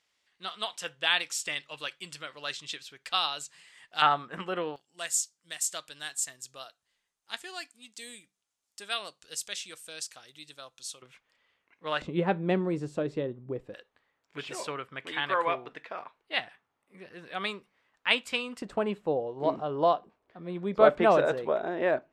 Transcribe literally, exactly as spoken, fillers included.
Not not to that extent of like intimate relationships with cars, um, a little less messed up in that sense. But I feel like you do develop, especially your first car, you do develop a sort of relationship. You have memories associated with it, with sure. this sort of mechanical. Well, you grow up with the car. Yeah, I mean, eighteen to twenty-four, a lot. Mm. A lot. I mean, we so both know it's. What, uh, yeah.